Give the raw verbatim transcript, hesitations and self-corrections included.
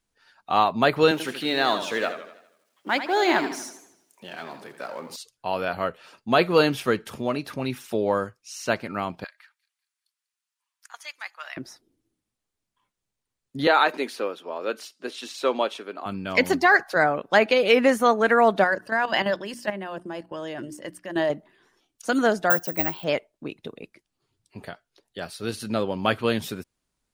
Uh, Mike Williams for Keenan Allen, straight up. Mike Williams. Yeah, I don't think that one's all that hard. Mike Williams for a twenty twenty-four second round pick. I'll take Mike Williams. Yeah, I think so as well. That's that's just so much of an unknown. It's a dart throw. Like it, it is a literal dart throw, and at least I know with Mike Williams, it's gonna some of those darts are gonna hit week to week. Okay. Yeah, so this is another one. Mike Williams for the